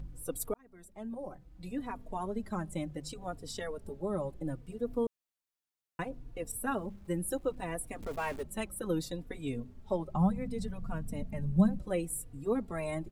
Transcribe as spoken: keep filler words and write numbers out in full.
subscribers, and more. Do you have quality content that you want to share with the world in a beautiful way? If so, then Superpass can provide the tech solution for you. Hold all your digital content in one place, your brand,